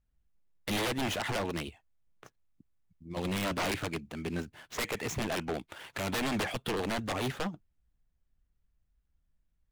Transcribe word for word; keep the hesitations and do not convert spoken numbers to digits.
الليلة دي مش احلى اغنية، اغنية ضعيفة جدا بالنسبة، بس هي كانت اسم الالبوم. كانوا دايما بيحطوا الاغنية الضعيفة